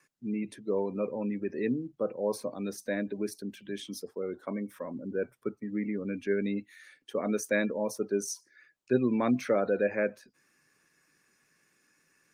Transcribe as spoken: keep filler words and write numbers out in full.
need to go not only within, but also understand the wisdom traditions of where we're coming from. And that put me really on a journey to understand also this little mantra that I had